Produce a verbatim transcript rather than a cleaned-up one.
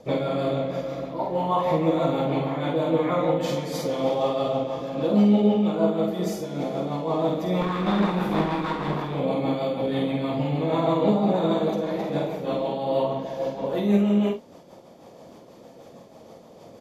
الرحمن على العرش استوى له ما في السماوات وما في الأرض وما بينهما وما تحت الثرى وإن